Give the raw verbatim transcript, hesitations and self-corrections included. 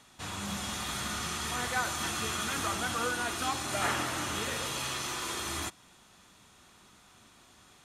My God, I can't remember. I remember her and I talked about it.